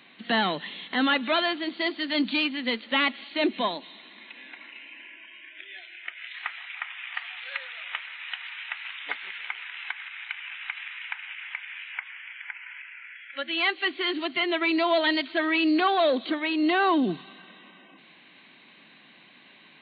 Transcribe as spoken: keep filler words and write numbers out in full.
bell. And my brothers and sisters in Jesus, it's that simple. But the emphasis within the renewal, and it's a renewal to renew.